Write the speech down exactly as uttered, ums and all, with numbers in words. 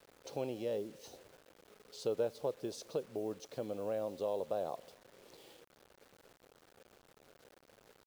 twenty-eighth. So that's what this clipboard's coming around is all about.